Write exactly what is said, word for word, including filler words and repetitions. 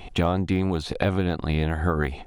John Dean was evidently in a hurry.